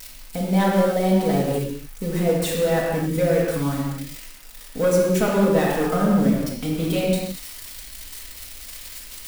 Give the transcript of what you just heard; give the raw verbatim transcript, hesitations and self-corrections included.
and now their landlady, who had throughout been very kind, was in trouble about her own rent and began to